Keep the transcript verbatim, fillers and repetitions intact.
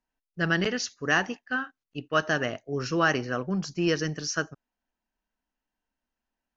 De manera esporàdica, hi pot haver usuaris alguns dies entre setmana.